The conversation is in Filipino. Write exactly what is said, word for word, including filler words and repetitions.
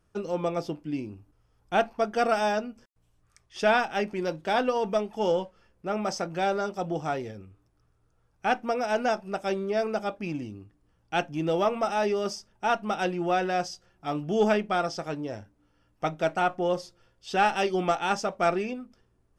o mga supling. At pagkaraan, siya ay pinagkalooban ko ng masaganang kabuhayan. At mga anak na kanyang nakapiling, at ginawang maayos at maaliwalas ang buhay para sa kanya. Pagkatapos, siya ay umaasa pa rin